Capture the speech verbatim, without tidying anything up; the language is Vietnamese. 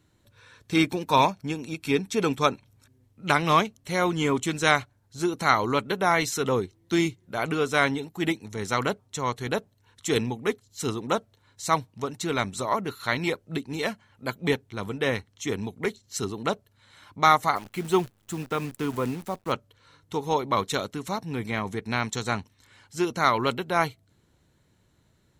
thì cũng có những ý kiến chưa đồng thuận. Đáng nói, theo nhiều chuyên gia, dự thảo luật đất đai sửa đổi tuy đã đưa ra những quy định về giao đất, cho thuê đất, chuyển mục đích sử dụng đất, song vẫn chưa làm rõ được khái niệm định nghĩa, đặc biệt là vấn đề chuyển mục đích sử dụng đất. Bà Phạm Kim Dung, Trung tâm Tư vấn Pháp luật thuộc Hội Bảo trợ Tư pháp Người nghèo Việt Nam cho rằng, dự thảo luật đất đai